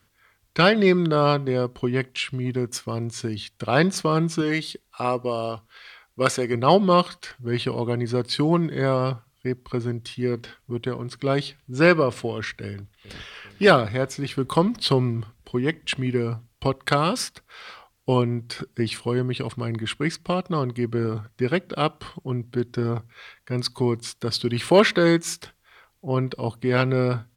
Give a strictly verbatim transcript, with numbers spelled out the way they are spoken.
Teilnehmender der Projektschmiede zwanzig dreiundzwanzig, aber was er genau macht, welche Organisation er repräsentiert, wird er uns gleich selber vorstellen. Ja, herzlich willkommen zum Projektschmiede-Podcast und ich freue mich auf meinen Gesprächspartner und gebe direkt ab und bitte ganz kurz, dass du dich vorstellst und auch gerne